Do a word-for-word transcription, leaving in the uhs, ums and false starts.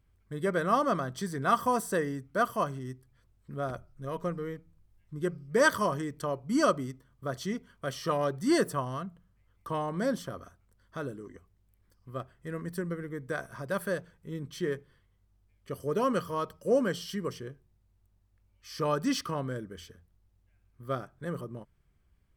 میگه به نام من چیزی نخواسته اید بخواهید و نگاه کن ببین میگه بخواهید تا بیابید و چی؟ و شادیتان کامل شود. هللویا. و اینو میتونیم ببینیم که هدف این چیه؟ که خدا میخواد قومش چی باشه؟ شادیش کامل بشه و نمیخواد ما